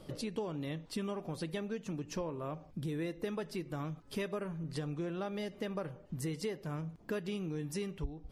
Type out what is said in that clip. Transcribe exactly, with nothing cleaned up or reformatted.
Chitone, Chinor Consa Jamgu Chumbuchola, Give Temba Chitang, Keber, Jamgu Lame Tember, Zejetang, Kading Gunzintu,